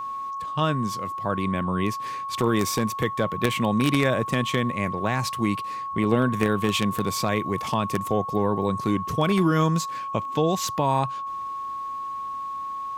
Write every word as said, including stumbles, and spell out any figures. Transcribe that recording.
tons of party memories. Story has since picked up additional media attention, and last week we learned their vision for the site with Haunted Folklore will include twenty rooms, a full spa,